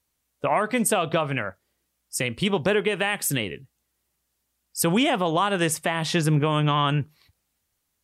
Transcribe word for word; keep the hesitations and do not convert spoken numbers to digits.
The Arkansas governor saying people better get vaccinated. So we have a lot of this fascism going on.